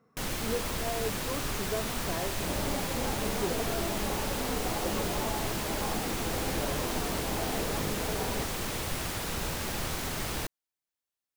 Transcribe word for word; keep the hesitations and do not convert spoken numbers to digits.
Il offrait d'autres avantages individuels.